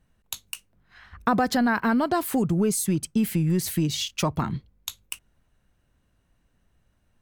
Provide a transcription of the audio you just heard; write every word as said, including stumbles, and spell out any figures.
Abacha na another food wey sweet if you use fish chop am.